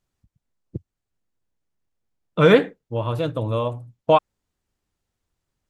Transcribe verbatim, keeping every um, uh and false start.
诶，我好像懂了哦。